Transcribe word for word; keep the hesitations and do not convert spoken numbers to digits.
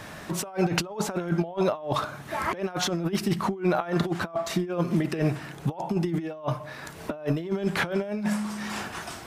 Ich würde sagen, der Klaus hat heute Morgen auch, Ben hat schon einen richtig coolen Eindruck gehabt hier mit den Worten, die wir äh, nehmen können.